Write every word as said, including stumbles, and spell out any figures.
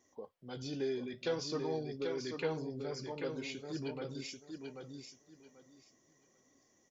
quoi. Il m'a dit les, les quinze dit les, les secondes, quinze les quinze ou secondes, vingt les secondes quinze ou vingt les secondes là de quinze chute libre, il m'a dit, chute libre, il m'a dit,